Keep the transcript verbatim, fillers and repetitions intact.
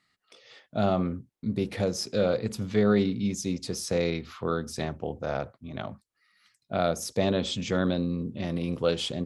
Um, because uh, it's very easy to say, for example, that, you know, uh, Spanish, German, and English and